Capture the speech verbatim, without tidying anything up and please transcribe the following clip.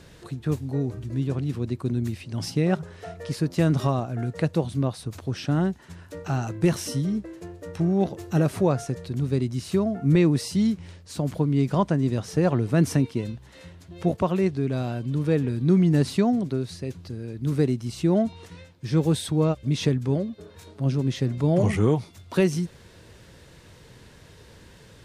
Prix Turgot du meilleur livre d'économie financière qui se tiendra le quatorze mars prochain à Bercy pour à la fois cette nouvelle édition mais aussi son premier grand anniversaire, le vingt-cinquième. Pour parler de la nouvelle nomination de cette nouvelle édition, je reçois Michel Bon. Bonjour Michel Bon. Bonjour. Président.